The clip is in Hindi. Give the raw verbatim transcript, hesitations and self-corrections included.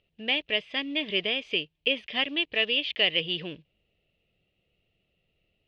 मैं प्रसन्न हृदय से इस घर में प्रवेश कर रही हूँ।